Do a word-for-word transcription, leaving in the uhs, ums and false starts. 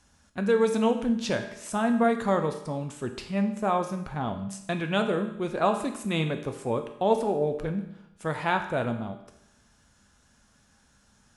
And there was an open cheque signed by Cardlestone for ten thousand pounds, and another with Elphic's name at the foot, also open, for half that amount.